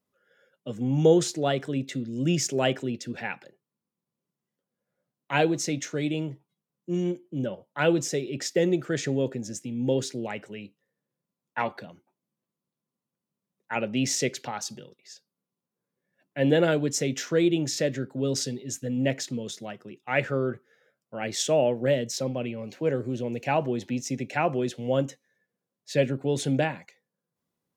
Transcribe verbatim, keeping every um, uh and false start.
of most likely to least likely to happen. I would say trading, mm, no, I would say extending Christian Wilkins is the most likely outcome out of these six possibilities. And then I would say trading Cedric Wilson is the next most likely. I heard, or I saw, read somebody on Twitter who's on the Cowboys beat, see the Cowboys want Cedric Wilson back.